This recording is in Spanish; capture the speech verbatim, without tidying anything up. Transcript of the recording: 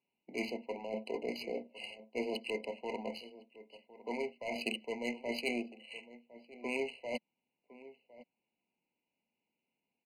desinformar todo eso, de esas plataformas, esas plataformas. Fue muy fácil, fue muy fácil, fue muy fácil, fue muy fácil, fue muy fácil.